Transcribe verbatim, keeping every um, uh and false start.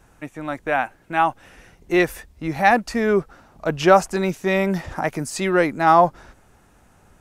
anything like that. Now, if you had to adjust anything, I can see right now